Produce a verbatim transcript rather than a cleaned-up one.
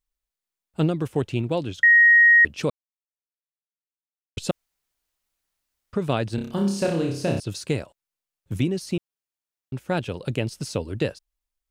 On number fourteen, Welder's good choice provides an unsettling sense of scale. Venus seems fragile against the solar disk.